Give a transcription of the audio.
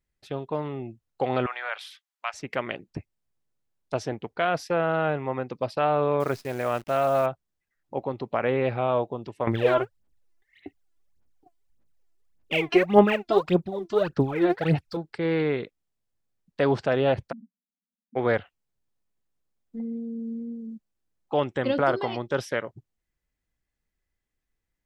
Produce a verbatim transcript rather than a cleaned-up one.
con, con el universo, básicamente. Estás en tu casa, en el momento pasado, recién levantada, o con tu pareja, o con tu familiar. ¿En qué momento, qué punto de tu vida crees tú que te gustaría estar o ver, Mm, Creo que contemplar como me, un tercero?